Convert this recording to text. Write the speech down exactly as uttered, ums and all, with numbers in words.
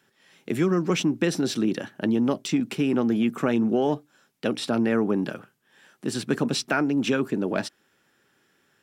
If you're a Russian business leader and you're not too keen on the Ukraine war, don't stand near a window. This has become a standing joke in the West.